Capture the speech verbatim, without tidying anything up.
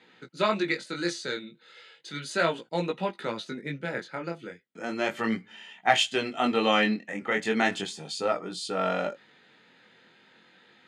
Xander gets to listen to themselves on the podcast and in bed. How lovely. And they're from Ashton Underline in Greater Manchester. So that was... Uh...